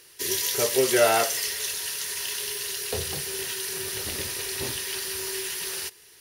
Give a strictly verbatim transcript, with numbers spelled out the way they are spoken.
Just a couple of drops.